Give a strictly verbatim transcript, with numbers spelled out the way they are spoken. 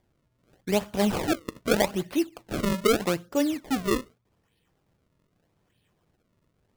Leurs principes thérapeutiques sont d'ordre cognitiveux.